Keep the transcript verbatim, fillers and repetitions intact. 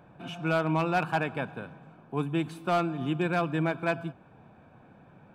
ishbilarmonlar harakati, O'zbekiston liberal demokratik